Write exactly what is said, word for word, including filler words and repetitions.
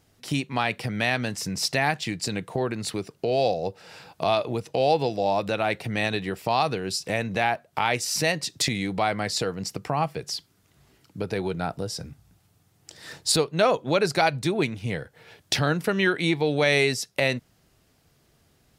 keep my commandments and statutes in accordance with all, uh, with all the law that I commanded your fathers, and that I sent to you by my servants the prophets. But they would not listen. So note, what is God doing here? Turn from your evil ways and